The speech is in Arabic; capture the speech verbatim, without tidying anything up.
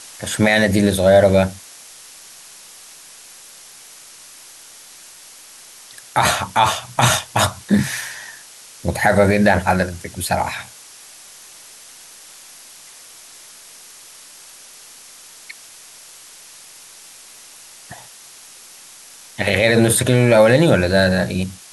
اشمعنى دي اللي صغيرة بقى؟ اه اه اه اه مضحكة جدا حضرتك بصراحة. غير النص كيلو الأولاني ولا ده ده إيه؟